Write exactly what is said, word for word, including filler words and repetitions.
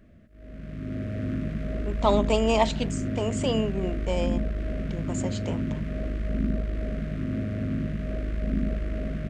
Então tem, acho que tem sim, é, trinta, setenta.